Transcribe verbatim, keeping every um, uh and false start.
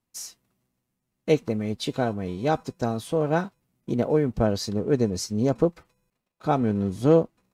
eklemeyi, çıkarmayı yaptıktan sonra yine oyun parasıyla ödemesini yapıp kamyonunuzu